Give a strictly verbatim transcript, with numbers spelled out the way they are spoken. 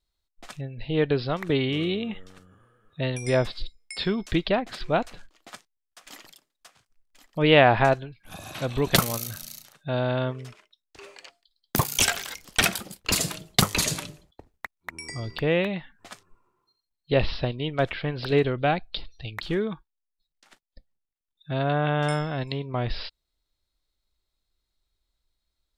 And here the zombie. And we have two pickaxe. What? Oh yeah, I had a broken one. Um, okay. Yes, I need my translator back. Thank you. Uh, I need my